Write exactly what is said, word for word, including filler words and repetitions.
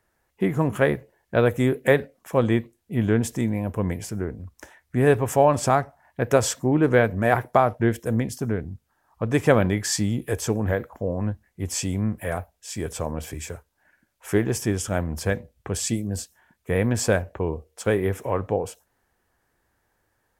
Helt konkret er der givet alt for lidt i lønstigninger på mindstelønnen. Vi havde på forhånd sagt, at der skulle være et mærkbart løft af mindstelønnen, og det kan man ikke sige, at to komma fem kroner i timen er, siger Thomas Fischer. Fællestillidsrepræsentant på Siemens Gamesa på tre F Aalborgs